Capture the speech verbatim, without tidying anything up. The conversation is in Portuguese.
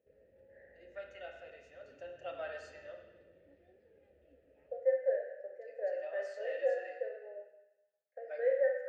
E vai tirar férias de onde? Tá no trabalho assim, não? Tô tentando, tô tentando. Faz dois anos que eu não... Faz dois anos